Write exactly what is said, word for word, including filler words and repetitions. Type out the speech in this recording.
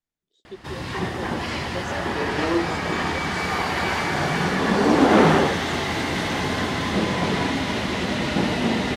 Ich gebe dir auf jeden Fall das Beste.